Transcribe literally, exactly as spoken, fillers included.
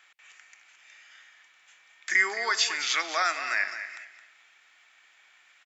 Ты очень желанная.